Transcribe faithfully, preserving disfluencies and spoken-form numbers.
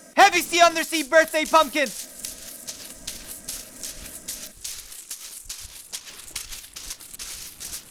Heavy Sea Undersea Birthday Pumpkin!